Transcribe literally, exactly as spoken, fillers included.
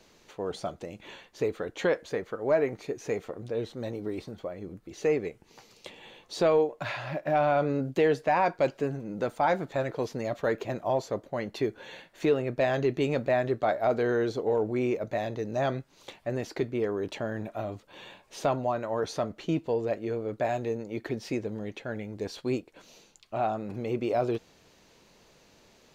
for something. Save for a trip, save for a wedding, save for, there's many reasons why you would be saving. So um, there's that, but then the Five of Pentacles in the upright can also point to feeling abandoned, being abandoned by others, or we abandon them. And this could be a return of someone or some people that you have abandoned. You could see them returning this week. Um, maybe others.